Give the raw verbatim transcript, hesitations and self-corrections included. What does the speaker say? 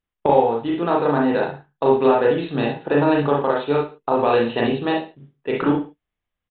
O, dit d'una altra manera, el blaverisme frena la incorporació al valencianisme de Cru.